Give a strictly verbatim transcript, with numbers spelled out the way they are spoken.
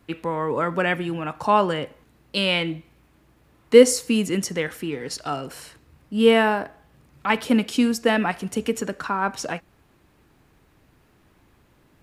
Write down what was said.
or, or whatever you want to call it. And this feeds into their fears of, yeah, I can accuse them. I can take it to the cops. I